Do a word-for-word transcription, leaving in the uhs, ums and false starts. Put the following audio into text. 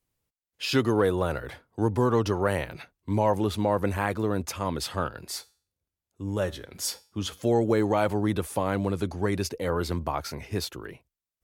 Sugar Ray Leonard, Roberto Duran, Marvelous Marvin Hagler, and Thomas Hearns. Legends, whose four-way rivalry defined one of the greatest eras in boxing history.